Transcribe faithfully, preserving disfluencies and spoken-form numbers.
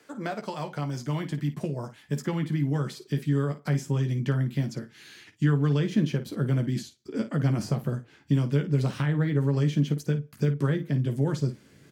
medical outcome is going to be poor. It's going to be worse if you're isolating during cancer. Your relationships are going to be are going to suffer. You know, there, there's a high rate of relationships that that break and divorces.